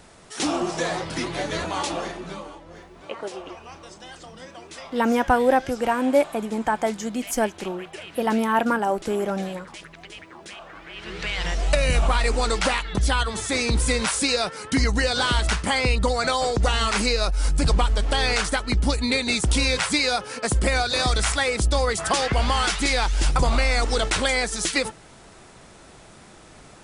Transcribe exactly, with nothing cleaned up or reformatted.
E così via. La mia paura più grande è diventata il giudizio altrui e la mia arma l'autoironia. Everybody wanna rap, but y'all don't seem sincere. Do you realize the pain going on around here? Think about the things that we putting in these kids' ear. As parallel to slave stories told by my dear. I'm a man with a plan since fifth.